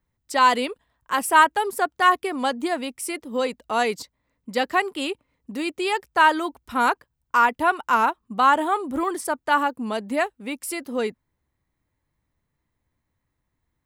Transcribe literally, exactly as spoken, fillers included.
चारिम आ सातम सप्ताह के मध्य विकसित होइत अछि, जखन कि द्वितीयक तालुक फाँक आठम आ बारहम भ्रूण सप्ताहक मध्य विकसित होइत।